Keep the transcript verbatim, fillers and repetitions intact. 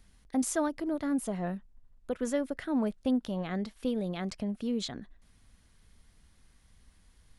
and so I could not answer her, but was overcome with thinking and feeling and confusion.